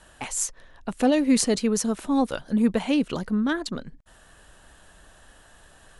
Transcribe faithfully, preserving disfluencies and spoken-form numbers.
S. A fellow who said he was her father and who behaved like a madman.